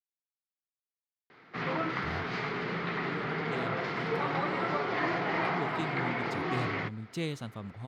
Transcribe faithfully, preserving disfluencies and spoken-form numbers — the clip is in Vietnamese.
Buộc khi mình được trả tiền và mình chê sản phẩm của họ